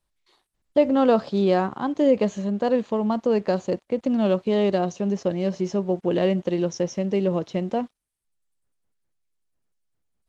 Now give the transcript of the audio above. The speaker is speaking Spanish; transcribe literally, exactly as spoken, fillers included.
Tecnología. Antes de que se asentara el formato de cassette, ¿qué tecnología de grabación de sonido se hizo popular entre los sesenta y los ochenta?